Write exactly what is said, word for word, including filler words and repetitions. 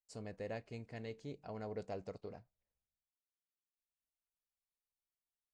someter a Ken Kaneki a una brutal tortura.